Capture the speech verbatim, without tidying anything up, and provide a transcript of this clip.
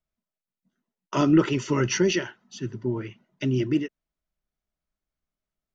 "I'm looking for a treasure," said the boy, and he immediately